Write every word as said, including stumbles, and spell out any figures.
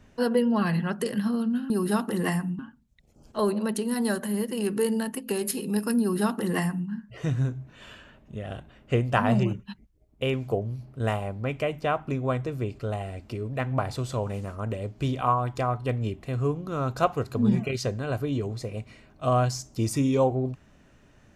Ra bên ngoài thì nó tiện hơn á, nhiều job để làm. Ừ, nhưng mà chính là nhờ thế thì bên ờ, thiết kế chị mới có nhiều job để làm. Dạ, hiện Đúng tại thì rồi. em cũng làm mấy cái job liên quan tới việc là, kiểu, đăng bài social này nọ để pê e cho doanh nghiệp theo hướng, ơ, corporate Ừ. communication, đó là ví dụ sẽ, ờ, chị xê e ô của